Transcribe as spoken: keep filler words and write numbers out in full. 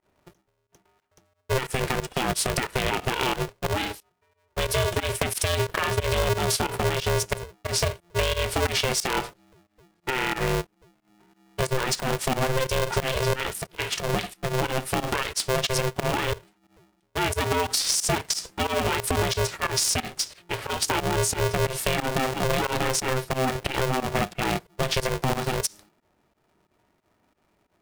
I think I'm close to definitely at the end. With we do three fifty as we do most information stuff. The information stuff. Um, is nice going forward. We do create as much extra width with one of the formats, which is important. As the box six, all of my information has six. It helps that one set to be filled and we all understand for a bit of a play, which is important.